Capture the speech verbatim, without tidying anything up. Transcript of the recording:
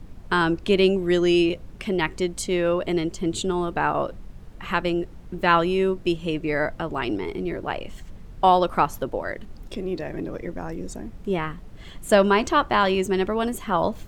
um, getting really connected to and intentional about having value behavior alignment in your life all across the board. Can you dive into what your values are? Yeah. So my top values, my number one is health.